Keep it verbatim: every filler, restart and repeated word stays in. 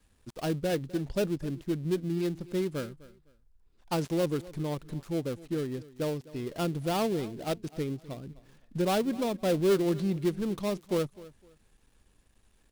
I begged and pled with him to admit me into favor, as lovers cannot control their furious jealousy, and vowing, at the same time, that I would not by word or deed give him cause for